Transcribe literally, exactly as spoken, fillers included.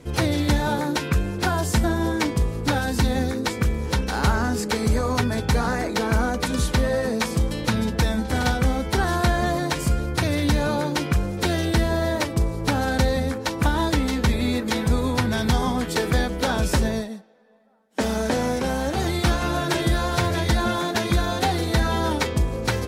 Ella basta las diez, haz que yo me caiga a tus pies. Inténtalo otra vez, que yo te llevaré a vivir mi luna noche de placer.